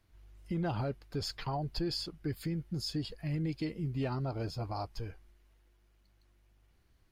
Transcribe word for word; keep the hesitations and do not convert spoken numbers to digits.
Innerhalb des Countys befinden sich einige Indianerreservate.